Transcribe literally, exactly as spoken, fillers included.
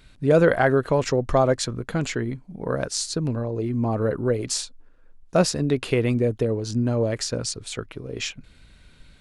The other agricultural products of the country were at similarly moderate rates, thus indicating that there was no excess of circulation.